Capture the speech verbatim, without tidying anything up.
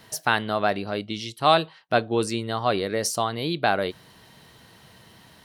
فناوری‌های دیجیتال و گزینه‌های رسانه‌ای برای